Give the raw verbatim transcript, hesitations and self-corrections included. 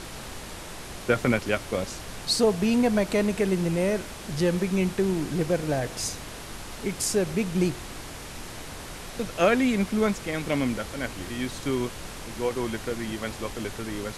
Definitely, of course. So being a mechanical engineer, jumping into liberal arts, it's a big leap. So the early influence came from him, definitely. He used to go to literary events, local literary events,